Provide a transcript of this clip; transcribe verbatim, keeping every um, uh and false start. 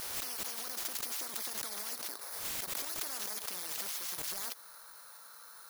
They would have fifty-seven percent don't like you. The point that I'm making is this is exactly